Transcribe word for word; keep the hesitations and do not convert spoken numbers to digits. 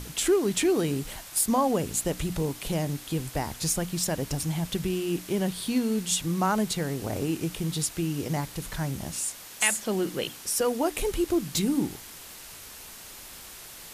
truly, truly small ways that people can give back. Just like you said, it doesn't have to be in a huge monetary way. It can just be an act of kindness. Absolutely. So what can people do?